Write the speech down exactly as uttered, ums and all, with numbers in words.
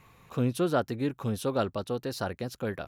खंयचो जातकीर खंयचो घालपाचो तें सारकेंच कळटा.